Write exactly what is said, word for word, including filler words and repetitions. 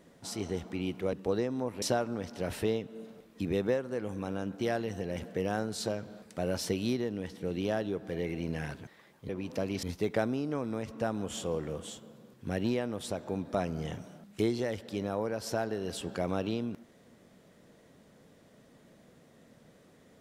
de espiritual. Podemos rezar nuestra fe y beber de los manantiales de la esperanza para seguir en nuestro diario peregrinar. En este camino no estamos solos. María nos acompaña. Ella es quien ahora sale de su camarín